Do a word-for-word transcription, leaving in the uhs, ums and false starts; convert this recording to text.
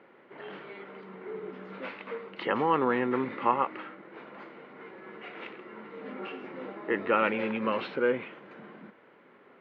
Come on, random pop. Good God, I need a new mouse today.